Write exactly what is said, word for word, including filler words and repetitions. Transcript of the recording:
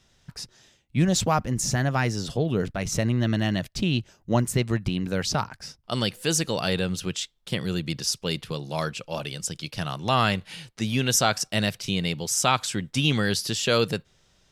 Uniswap incentivizes holders by sending them an N F T once they've redeemed their socks. Unlike physical items, which can't really be displayed to a large audience like you can online, the Unisocks N F T enables socks redeemers to show that